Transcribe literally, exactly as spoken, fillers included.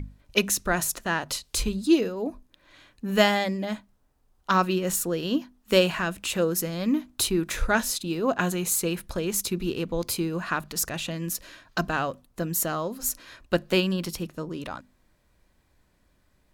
expressed that to you, then obviously they have chosen to trust you as a safe place to be able to have discussions about themselves, but they need to take the lead on.